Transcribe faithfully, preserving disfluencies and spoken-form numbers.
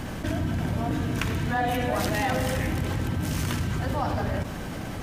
Ready for that. Let's walk up.